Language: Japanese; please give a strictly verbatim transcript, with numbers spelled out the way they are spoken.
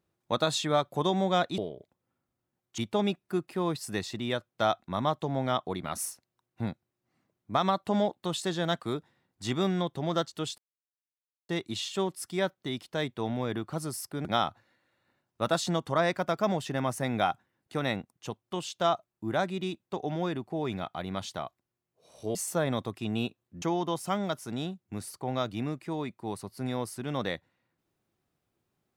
私は子供がいるリトミック教室で知り合ったママ友がおります。うん、ママ友としてじゃなく、自分の友達として一生付き合っていきたいと思える数少ないが、私の捉え方かもしれませんが、去年ちょっとした裏切りと思える行為がありました。いっさいの時にちょうどさんがつに息子が義務教育を卒業するので、